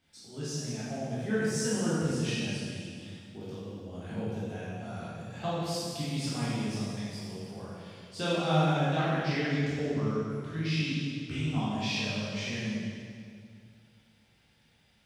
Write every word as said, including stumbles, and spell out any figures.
listening at home, if you're in a similar position as me with a little one, I hope that that uh, helps give you some ideas on things to look for. So, uh, Doctor Jerry Tolbert, appreciate you being on this show and sharing